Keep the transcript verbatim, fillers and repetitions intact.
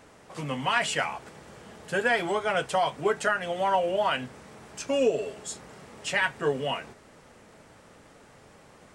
Welcome to my shop. Today we're going to talk Woodturning one oh one Tools, Chapter one.